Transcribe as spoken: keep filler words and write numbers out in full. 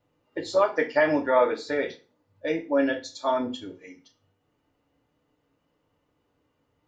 It's like the camel driver said, eat when it's time to eat.